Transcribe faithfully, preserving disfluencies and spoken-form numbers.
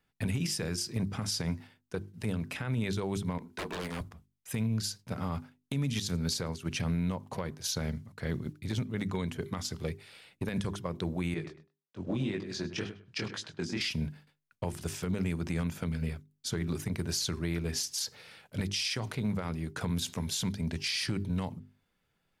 And he says, in passing, that the uncanny is always about doubling up things that are images of themselves which are not quite the same. Okay, he doesn't really go into it massively. He then talks about the weird. The weird is a ju- juxtaposition of the familiar with the unfamiliar. So you think of the surrealists, and its shocking value comes from something that should not